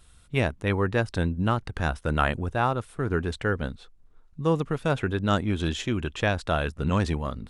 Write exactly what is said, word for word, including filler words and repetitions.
Yet they were destined not to pass the night without a further disturbance, though the professor did not use his shoe to chastise the noisy ones.